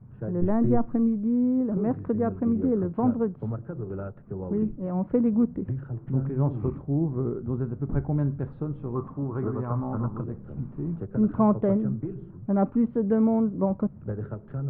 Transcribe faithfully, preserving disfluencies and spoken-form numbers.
Le lundi après-midi, le mercredi après-midi et le vendredi. Oui, et on fait les goûters. Donc les gens se retrouvent, donc à peu près combien de personnes se retrouvent régulièrement dans vos activités? Une trentaine. On a plus de monde. Bon,